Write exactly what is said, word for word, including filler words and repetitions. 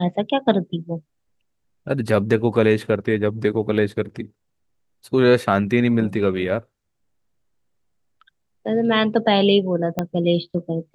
ऐसा क्या करती वो? अरे जब देखो कलेश करती है, जब देखो कलेश करती है। उसको जो है शांति नहीं मिलती कभी यार। वैसे मैंने तो पहले ही बोला था कलेश तो करती